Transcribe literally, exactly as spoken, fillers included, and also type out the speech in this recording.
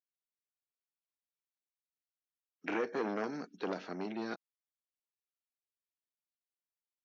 Rep el nom de la família